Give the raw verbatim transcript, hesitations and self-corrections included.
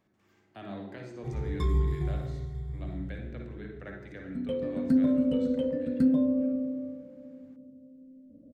En el cas dels avions militars, l'empenta prové pràcticament tota dels gasos d'escalfament.